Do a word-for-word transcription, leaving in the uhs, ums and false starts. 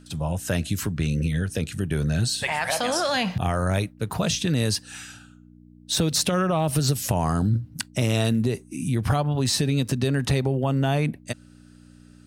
First of all, thank you for being here. Thank you for doing this. Absolutely. All right. The question is, so it started off as a farm, and you're probably sitting at the dinner table one night,